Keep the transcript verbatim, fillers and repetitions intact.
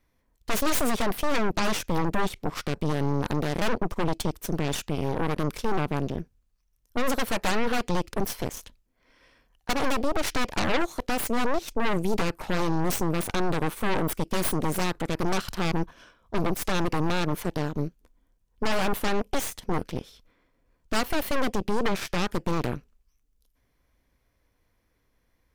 Das ließe sich an vielen Beispielen durchbuchstabieren, an der Rentenpolitik zum Beispiel oder dem Klimawandel. Unsere Vergangenheit legt uns fest. Aber in der Bibel steht auch, dass wir nicht nur wiederkäuen müssen, was andere vor uns gegessen, gesagt oder gemacht haben und uns damit den Magen verderben. Neuanfang ist möglich. Dafür findet die Bibel starke Bilder.